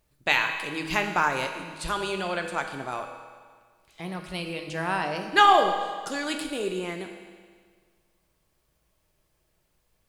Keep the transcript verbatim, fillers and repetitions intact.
back, and you can buy it. Tell me you know what I'm talking about. I know Canadian Dry. No! Clearly Canadian.